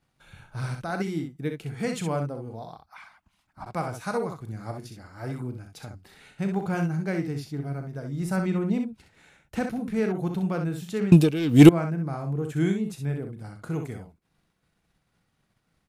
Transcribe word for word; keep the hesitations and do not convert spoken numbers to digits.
아, 딸이 이렇게 회 좋아한다고 와, 아빠가 사러 갔군요. 아버지가. 아이고 나 참. 행복한 한가위 되시길 바랍니다. 이삼일오님 태풍 피해로 고통받는 수재민들을 위로하는 마음으로 조용히 지내렵니다. 그러게요.